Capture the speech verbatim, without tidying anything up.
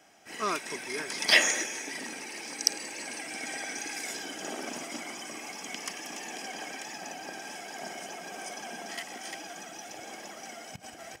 Ah, complimenti.